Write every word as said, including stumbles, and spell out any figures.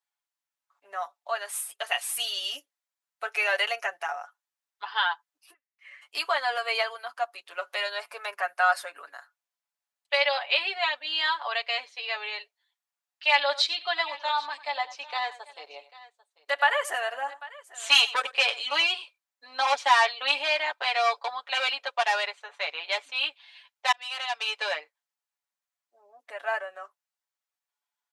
No, bueno, sí, o sea, sí, porque a Gabriel le encantaba. Ajá. Y bueno, lo veía algunos capítulos, pero no es que me encantaba Soy Luna. Pero es idea mía, ahora que decía Gabriel, que a los chicos les gustaba más que a las chicas de esa serie. ¿Te parece, verdad? Sí, porque Luis, no, o sea, Luis era, pero como un clavelito para ver esa serie, y así también era el amiguito de él. Mm, qué raro, ¿no?